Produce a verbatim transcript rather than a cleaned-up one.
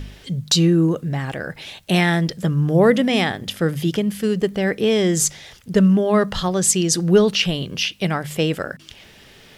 do matter. And the more demand for vegan food that there is, the more policies will change in our favor.